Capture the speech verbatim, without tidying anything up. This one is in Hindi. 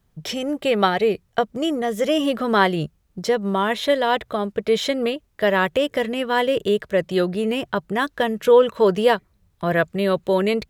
घिन के मारे अपनी नज़रें ही घुमा लीं जब मार्शल आर्ट कॉम्पिटिशन में कराटे करने वाले एक प्रतियोगी ने अपना कंट्रोल खो दिया और अपने ऑपोनेंट